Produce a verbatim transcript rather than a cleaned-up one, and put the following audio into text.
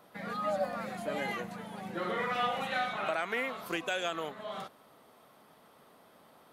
Excelente. Para mí, Freestyle ganó.